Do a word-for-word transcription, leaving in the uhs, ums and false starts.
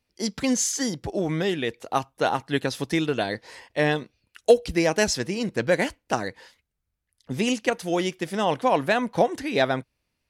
i princip omöjligt att, att lyckas få till det där. Eh, och det är att S V T inte berättar vilka två gick till finalkval. Vem kom trea? Vem